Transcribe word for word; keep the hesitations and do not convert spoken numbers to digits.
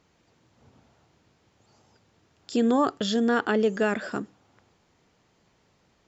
кино жена олигарха